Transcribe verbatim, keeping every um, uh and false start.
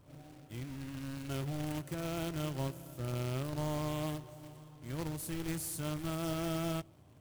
إنه كان غفارا يرسل السماء